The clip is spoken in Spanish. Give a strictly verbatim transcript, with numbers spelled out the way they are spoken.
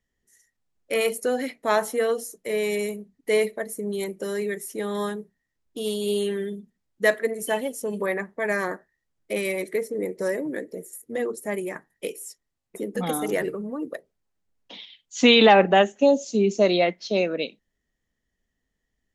Estos espacios eh, de esparcimiento, diversión y de aprendizaje son buenas para eh, el crecimiento de uno. Entonces, me gustaría eso. Siento que sería Ah, algo muy bueno. sí, la verdad es que sí sería chévere.